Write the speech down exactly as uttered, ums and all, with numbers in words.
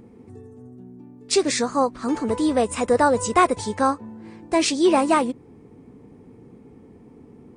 这个时候庞统的地位才得到了极大的提高，但是依然亚于